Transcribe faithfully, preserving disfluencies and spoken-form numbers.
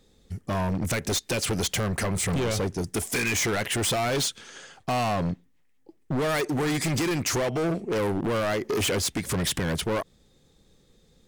Um, in fact, this, that's where this term comes from. Yeah. It's like the, the finisher exercise. Um, where I where you can get in trouble, or where I, I speak from experience, where